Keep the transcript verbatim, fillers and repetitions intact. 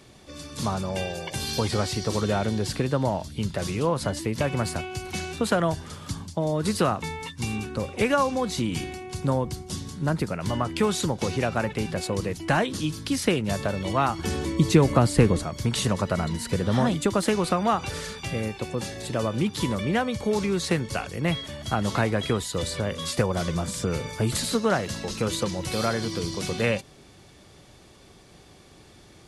まあ、あのお忙しいところではあるんですけれどもインタビューをさせていただきました。そしてあの実はうんと笑顔文字のなんていうかな、まあ、まあ教室もこう開かれていたそうで、だいいっき生にあたるのが市岡聖吾さん、三木市の方なんですけれども、はい、市岡聖吾さんは、えー、とこちらは三木の南交流センターでね、あの絵画教室をしておられます。いつつぐらいこう教室を持っておられるということで、